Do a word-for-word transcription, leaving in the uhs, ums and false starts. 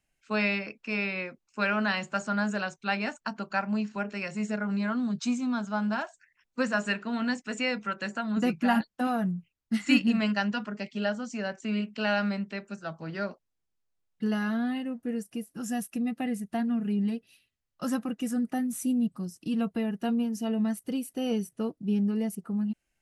fue que fueron a estas zonas de las playas a tocar muy fuerte y así se reunieron muchísimas bandas, pues a hacer como una especie de protesta De musical. plantón. Sí, y me encantó porque aquí la sociedad civil claramente pues lo apoyó. Claro, pero es que, o sea, es que me parece tan horrible, o sea, porque son tan cínicos y lo peor también, o sea, lo más triste de esto, viéndole así como